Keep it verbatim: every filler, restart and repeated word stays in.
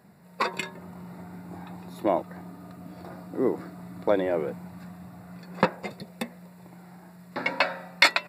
smoke. Ooh, plenty of it.